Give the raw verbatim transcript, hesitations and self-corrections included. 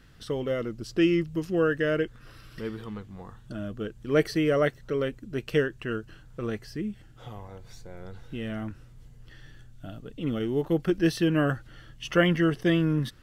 sold out of the Steve before I got it. Maybe he'll make more. Uh, but Lexi, I like the the character Alexi. Oh, that's sad. Yeah. Uh, but anyway, we'll go put this in our Stranger Things